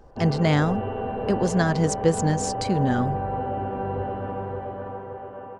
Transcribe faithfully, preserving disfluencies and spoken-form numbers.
And now, it was not his business to know.